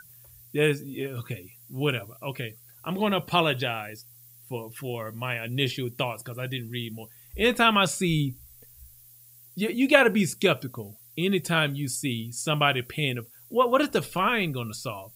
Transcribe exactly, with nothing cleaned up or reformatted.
There's yeah, okay, whatever. Okay, I'm going to apologize for for my initial thoughts because I didn't read more. Anytime I see, you, you got to be skeptical. Anytime you see somebody paying, what what is the fine going to solve?